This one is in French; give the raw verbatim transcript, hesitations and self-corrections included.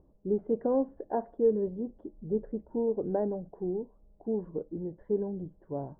Les séquences archéologiques d'Étricourt-Manoncourt couvrent une très longue histoire.